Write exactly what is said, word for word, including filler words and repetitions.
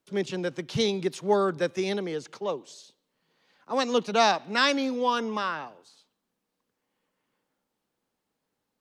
mentioned that the king gets word that the enemy is close. I went and looked it up. ninety-one miles.